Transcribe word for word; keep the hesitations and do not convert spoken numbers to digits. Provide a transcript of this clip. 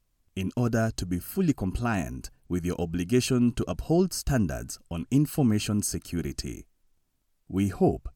In order to be fully compliant with your obligation to uphold standards on information security. We hope